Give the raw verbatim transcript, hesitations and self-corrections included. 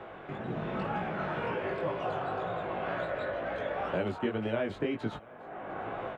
That has given the United States its